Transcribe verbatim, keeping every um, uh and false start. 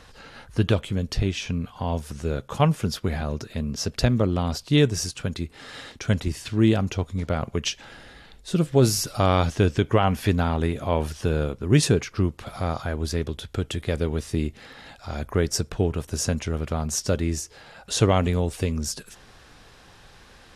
the documentation of the conference we held in September last year. This is twenty twenty-three I'm talking about, which sort of was uh, the, the grand finale of the, the research group uh, I was able to put together with the uh, great support of the Center of Advanced Studies surrounding all things